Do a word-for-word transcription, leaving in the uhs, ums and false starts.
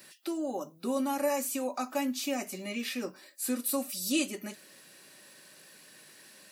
Что? Дон Орасио окончательно решил, Сырцов едет на...